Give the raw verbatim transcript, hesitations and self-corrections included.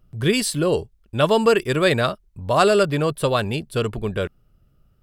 గ్రీస్లో November ఇరవైన బాలల దినోత్సవాన్ని జరుపుకుంటారు.